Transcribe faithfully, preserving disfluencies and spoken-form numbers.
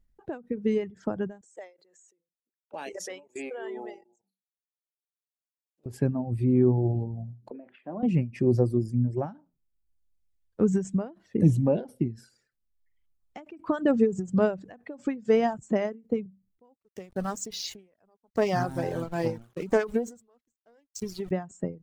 papel que eu vi ele fora da série, assim. Uai, E é você bem não estranho mesmo. viu Você não viu como é que chama, gente? Os azulzinhos lá? Os Smurfs? Smurfs? É que quando eu vi os Smurfs, é porque eu fui ver a série tem pouco tempo, eu não assistia, eu não acompanhava Ah, ela na tá. época. Então eu vi os Smurfs antes de ver a série.